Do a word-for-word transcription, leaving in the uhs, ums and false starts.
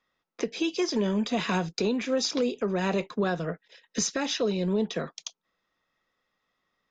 The peak is known to have dangerously erratic weather, especially in winter.